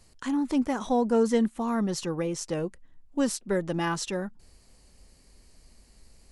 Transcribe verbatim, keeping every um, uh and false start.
"I don't think that hole goes in far, Mister Raystoke," whispered the master.